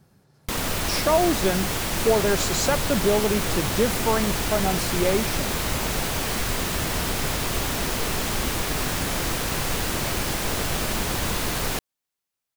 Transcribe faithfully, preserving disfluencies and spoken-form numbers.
chosen for their susceptibility to differing pronunciation.